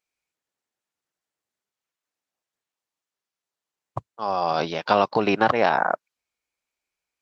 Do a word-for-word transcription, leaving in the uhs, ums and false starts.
Oh ya, kalau kuliner ya